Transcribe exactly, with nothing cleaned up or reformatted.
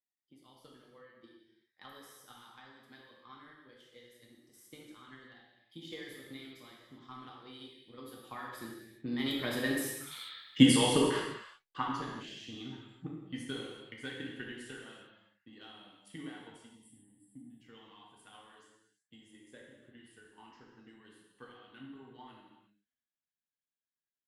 He's also been awarded the Ellis uh, Island Medal of Honor, which is a distinct honor that he shares with names like Muhammad Ali, Rosa Parks, and many presidents. He's also content machine. He's the executive producer of the uh, two Apple T V series, Supernatural and Office Hours. He's the executive producer of Entrepreneurs for uh, number one